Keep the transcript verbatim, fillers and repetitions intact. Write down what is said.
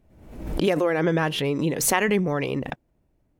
Yeah, Lauren, I'm imagining, you know, Saturday morning,